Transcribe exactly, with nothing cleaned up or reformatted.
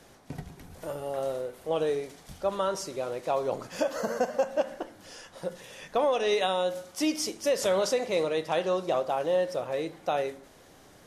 誒、呃，我哋今晚時間係夠用。咁我哋誒、呃、之前即係上個星期我哋睇到猶大咧，就喺第